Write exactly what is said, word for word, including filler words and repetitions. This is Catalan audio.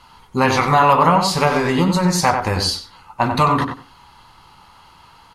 La jornada laboral serà de dilluns a dissabtes, amb torn